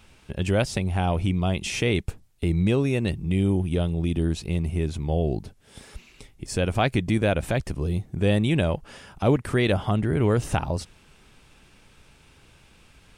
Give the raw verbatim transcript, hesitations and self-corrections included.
addressing how he might shape a million new young leaders in his mold. He said, if I could do that effectively, then, you know, I would create a hundred or a thousand